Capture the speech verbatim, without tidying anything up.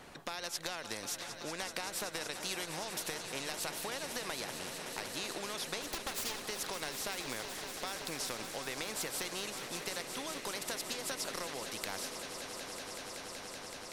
Palace Gardens, una casa de retiro en Homestead, en las afueras de Miami. Allí unos veinte pacientes con Alzheimer, Parkinson o demencia senil interactúan con estas piezas robóticas.